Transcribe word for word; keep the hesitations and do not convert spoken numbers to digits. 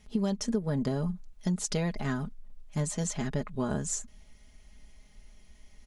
He went to the window and stared out, as his habit was.